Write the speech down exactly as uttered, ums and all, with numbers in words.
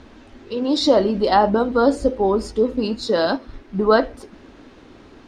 Initially, the album was supposed to feature duets.